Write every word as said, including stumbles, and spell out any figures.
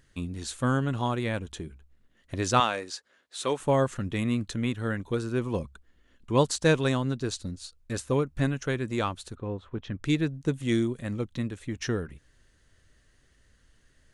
in his firm and haughty attitude, and his eyes, so far from deigning to meet her inquisitive look, dwelt steadily on the distance, as though it penetrated the obstacles which impeded the view and looked into futurity.